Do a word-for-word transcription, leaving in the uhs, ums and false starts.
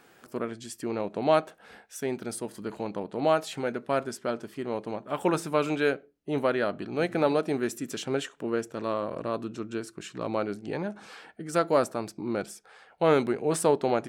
facturare gestiune automat, să intre în softul de cont automat și mai departe spre alte firme automat. Acolo se va ajunge invariabil. Noi când am luat investiții și am mers și cu povestea la Radu Georgescu și la Marius Ghenea, exact cu asta am mers. Oameni buni, o să automatizăm